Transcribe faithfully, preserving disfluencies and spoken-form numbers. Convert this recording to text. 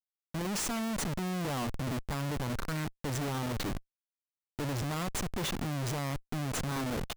No signs of being well can be founded on current physiology. It is not sufficiently resolved in its knowledge